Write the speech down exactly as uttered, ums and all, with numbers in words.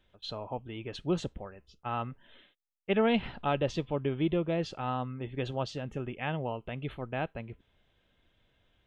So hopefully you guys will support it. Um, anyway, uh, that's it for the video, guys. Um, if you guys watch it until the end, well, thank you for that. Thank you.